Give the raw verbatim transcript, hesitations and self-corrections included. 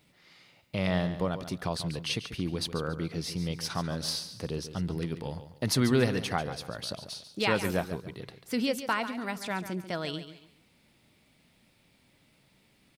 And Bon Appetit calls him the chickpea whisperer because he makes hummus that is unbelievable. And so we really had to try this for ourselves. Yeah. So that's exactly what we did. So he has five different restaurants in Philly.